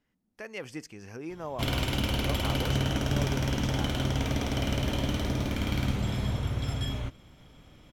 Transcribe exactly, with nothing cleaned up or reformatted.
Ten je vždycky s hlínou a